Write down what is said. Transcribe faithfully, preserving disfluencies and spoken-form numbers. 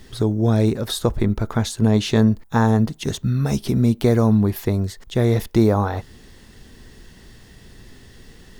was a way of stopping procrastination and just making me get on with things. J F D I.